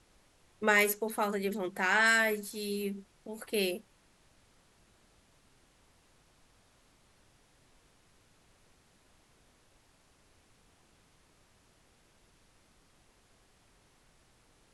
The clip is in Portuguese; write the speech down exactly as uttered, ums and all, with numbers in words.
Mas por falta de vontade, por quê?